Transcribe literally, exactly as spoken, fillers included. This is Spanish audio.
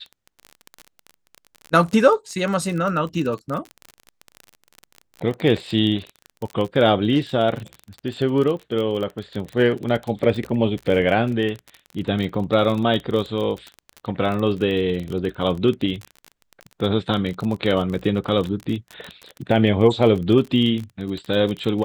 Naughty Dog, se llama así, ¿no? Naughty Dog, ¿no? Creo que sí, o creo que era Blizzard, estoy seguro, pero la cuestión fue una compra así como súper grande y también compraron Microsoft, compraron los de los de Call of Duty, entonces también como que van metiendo Call of Duty. Y también juego Call of Duty, me gusta mucho el